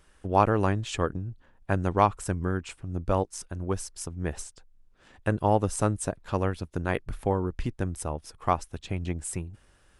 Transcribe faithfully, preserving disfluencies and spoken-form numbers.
The water lines shorten, and the rocks emerge from the belts and wisps of mist, and all the sunset colors of the night before repeat themselves across the changing scene.